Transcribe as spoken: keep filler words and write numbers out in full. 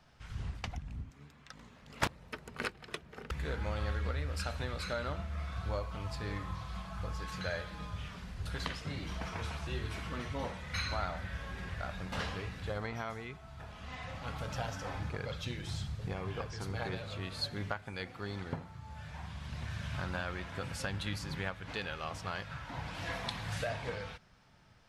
Good morning everybody, what's happening, what's going on? Welcome to, what's it today? Christmas Eve. Christmas Eve, it's the twenty-fourth. Wow, that happened quickly. Jeremy, how are you? I'm fantastic. Good. We've got juice. Yeah, we got some good juice. We're back in the green room. And uh, we've got the same juices we had for dinner last night. Is that good?